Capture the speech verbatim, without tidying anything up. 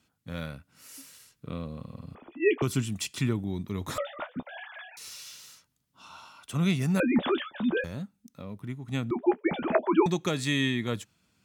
예, 어, 그것을 좀 지키려고 노력하고. 저는 그냥 옛날에 어, 그리고 그냥 정도까지가